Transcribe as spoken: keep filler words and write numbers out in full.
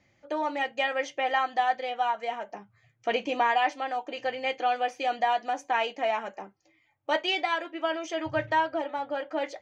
તો અમે અગિયાર વર્ષ પહેલા અમદાવાદ રહેવા આવ્યા હતા. ફરીથી મહારાષ્ટ્રમાં નોકરી કરીને ત્રણ વર્ષથી અમદાવાદમાં સ્થાયી થયા હતા. પતિએ દારૂ પીવાનું શરૂ કરતા ઘરમાં ઘર ખર્ચ